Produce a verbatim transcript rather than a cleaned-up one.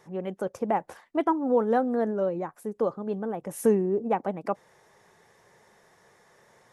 อยู่ในจุดที่แบบไม่ต้องกังวลเรื่องเงินเลยอยากซื้อตั๋วเครื่องบินเมื่อไหร่ก็ซื้ออยากไปไหนก็